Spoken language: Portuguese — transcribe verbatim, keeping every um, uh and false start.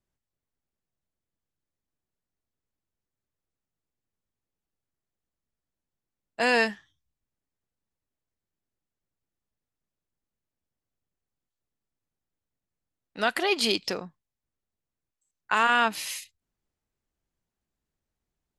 Ah, não acredito. Ah,